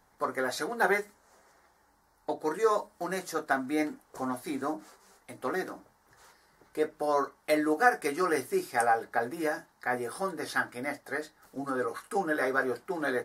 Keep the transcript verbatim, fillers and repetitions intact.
porque la segunda vez ocurrió un hecho también conocido en Toledo, que por el lugar que yo les dije a la alcaldía, Callejón de San Ginestres, uno de los túneles, hay varios túneles